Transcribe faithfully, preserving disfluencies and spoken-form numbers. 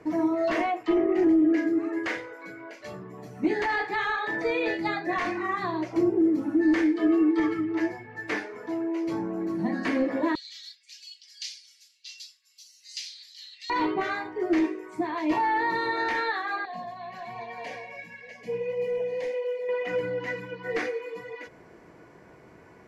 Bila kau tinggalkan aku, hancurlah hatiku sayang.